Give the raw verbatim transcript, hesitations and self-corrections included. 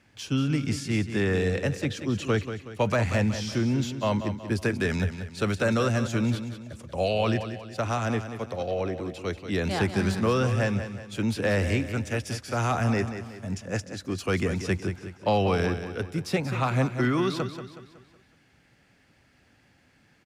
tydelig i sit øh, ansigtsudtryk for, hvad han synes om et bestemt emne. Så hvis der er noget, han synes er for dårligt, så har han et for dårligt udtryk i ansigtet. Hvis noget, han synes er helt fantastisk, så har han et fantastisk udtryk i ansigtet. Og, øh, og de ting har han øvet sig